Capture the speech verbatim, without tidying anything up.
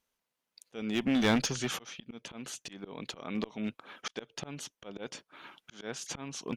Daneben lernte sie verschiedene Tanzstile, unter anderem Stepptanz, Ballett, Jazztanz und